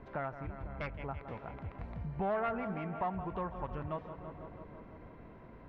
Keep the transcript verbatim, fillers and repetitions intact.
পুৰস্কাৰ আছিল এক লাখ টকা। বৰালি মীন পাম গোটৰ সৌজন্যত